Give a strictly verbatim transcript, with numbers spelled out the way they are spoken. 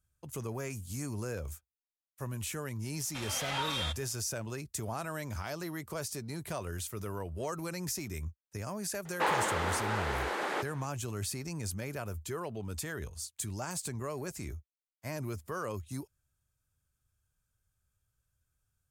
for the way you live. From ensuring easy assembly and disassembly to honoring highly requested new colors for their award-winning seating, they always have their customers in mind. Their modular seating is made out of durable materials to last and grow with you. And with Burrow, you